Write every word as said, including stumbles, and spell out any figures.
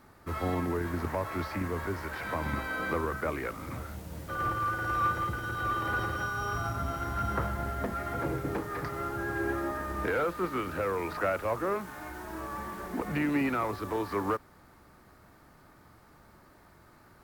The phone wave is about to receive a visit from the rebellion. Yes, this is Harold Skytalker. What do you mean I was supposed to rep...